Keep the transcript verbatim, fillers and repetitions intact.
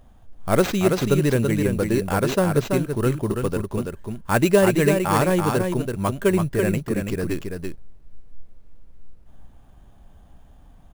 அரசியல் சுதந்திரங்கள் என்பது அரசாங்கத்தில் குரல் கொடுப்பதற்கும் அதிகாரிகளை ஆராய்வதற்கும் மக்களின் திறனை குறிக்கிறது.